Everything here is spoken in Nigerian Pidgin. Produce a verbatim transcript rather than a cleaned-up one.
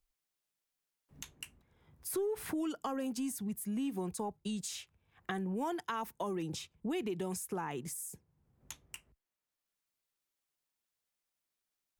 Two full oranges with leaf on top each and one half orange wey dey don slice.